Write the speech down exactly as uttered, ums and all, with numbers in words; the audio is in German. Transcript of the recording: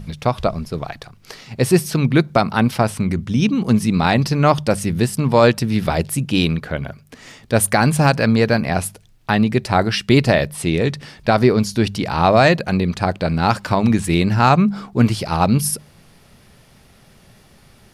eine Tochter und so weiter. Es ist zum Glück beim Anfassen geblieben und sie meinte noch, dass sie wissen wollte, wie weit sie gehen könne. Das Ganze hat er mir dann erst einige Tage später erzählt, da wir uns durch die Arbeit an dem Tag danach kaum gesehen haben und ich abends